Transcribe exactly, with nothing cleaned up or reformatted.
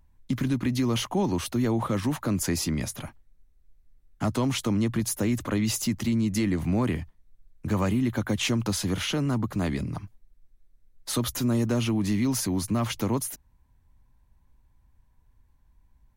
и предупредила школу, что я ухожу в конце семестра. О том, что мне предстоит провести три недели в море, говорили как о чем-то совершенно обыкновенном. Собственно, я даже удивился, узнав, что родственники